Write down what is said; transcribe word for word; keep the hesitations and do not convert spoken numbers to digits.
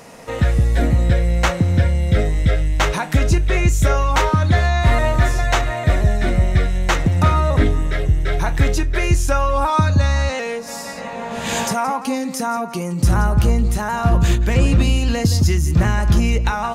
How could you be so heartless? Oh, how could you be so heartless? Talking, talking, talking, talk. Baby, let's just knock it out.